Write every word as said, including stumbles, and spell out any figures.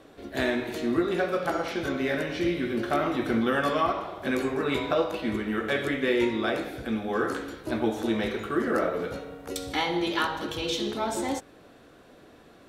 And if you really have the passion and the energy, you can come, you can learn a lot, and it will really help you in your everyday life and work, and hopefully make a career out of it. And the application process?